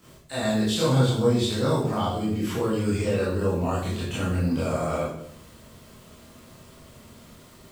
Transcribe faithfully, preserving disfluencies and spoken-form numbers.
And it still has a ways to go probably before you hit a real market-determined uh,